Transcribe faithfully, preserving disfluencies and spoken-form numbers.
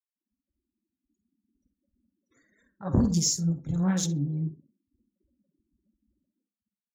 а выйди из своего приложения.